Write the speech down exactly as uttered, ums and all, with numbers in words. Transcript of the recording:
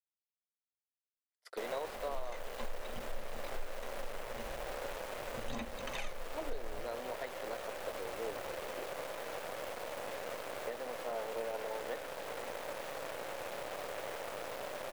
作り直すか。多分何も入ってなかったと思うんだけど。いやでもさ、俺あのね